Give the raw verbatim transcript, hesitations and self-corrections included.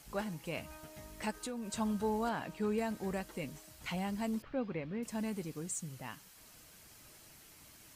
과 함께 각종 정보와 교양 오락 등 다양한 프로그램을 전해드리고 있습니다.